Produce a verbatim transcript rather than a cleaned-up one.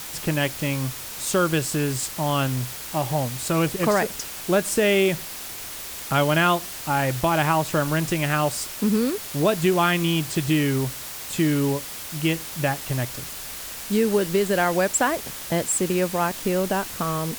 connecting services on a home. So if, if correct. Let's say I went out, I bought a house or I'm renting a house. Mm-hmm. What do I need to do to get that connected? You would visit our website at city of rock hill dot com